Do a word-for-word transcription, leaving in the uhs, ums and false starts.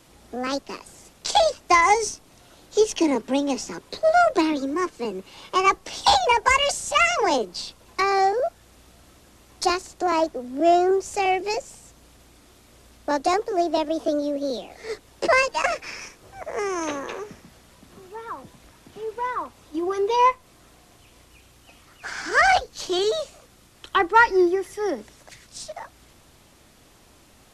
like us. Keith does. He's gonna bring us a blueberry muffin and a peanut butter sandwich. Oh? Just like room service? Well, don't believe everything you hear. But, uh... uh... Ralph. Hey, Ralph. You in there? Hi, Keith. I brought you your food.